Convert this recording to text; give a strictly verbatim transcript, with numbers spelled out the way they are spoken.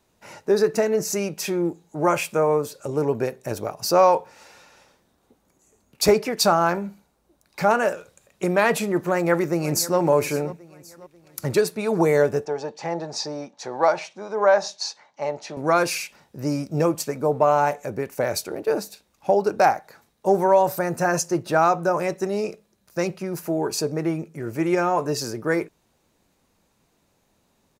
there's a tendency to rush those a little bit as well. So take your time, kind of imagine you're playing everything in slow motion, and just be aware that there's a tendency to rush through the rests and to rush the notes that go by a bit faster, and just hold it back. Overall, fantastic job though, Anthony. Thank you for submitting your video. This is a great